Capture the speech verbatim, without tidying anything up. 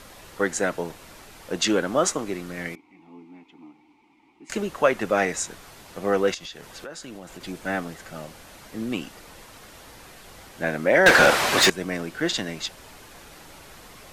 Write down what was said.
For example, a Jew and a Muslim getting married in holy matrimony. This can be quite divisive of a relationship, especially once the two families come and meet. Now in America, which is a mainly Christian nation,